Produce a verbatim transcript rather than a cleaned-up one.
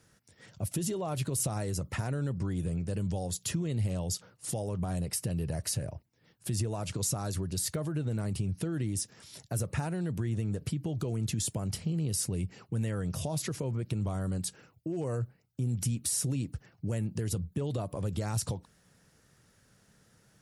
A physiological sigh is a pattern of breathing that involves two inhales followed by an extended exhale. Physiological sighs were discovered in the nineteen thirties as a pattern of breathing that people go into spontaneously when they are in claustrophobic environments or in deep sleep when there's a buildup of a gas called